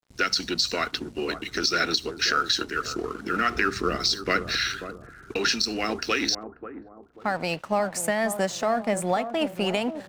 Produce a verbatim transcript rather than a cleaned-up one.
that's a good spot to avoid, because that is what the sharks are there for. They're not there for us, but ocean's a wild place. Harvey Clark says the shark is likely feeding